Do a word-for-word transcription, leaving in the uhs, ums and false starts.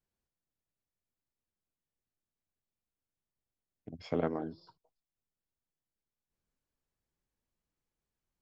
السلام عليكم.